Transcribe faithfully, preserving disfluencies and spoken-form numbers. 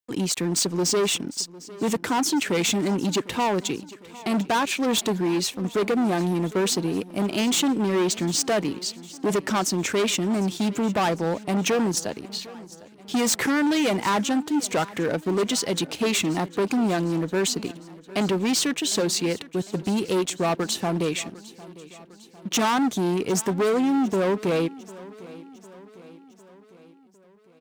Eastern civilizations, with a concentration in Egyptology, and bachelor's degrees from Brigham Young University in Ancient Near Eastern Studies, with a concentration in Hebrew Bible and German Studies. He is currently an adjunct instructor of religious education at Brigham Young University and a research associate with the B H Roberts Foundation. John Gee is the William Bill Gay